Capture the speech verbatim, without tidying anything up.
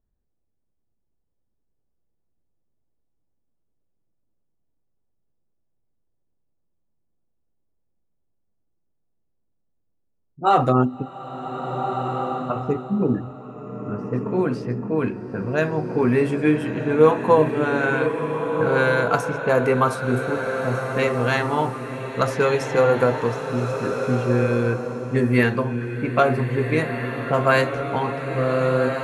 Ah ben, c'est ah, c'est cool. Ah, c'est cool, c'est cool, c'est vraiment cool. Et je veux, je, je veux encore euh, euh, assister à des matchs de foot. Ça serait vraiment la cerise sur le gâteau si, si je, je viens. Donc, si par exemple je viens, ça va être entre euh,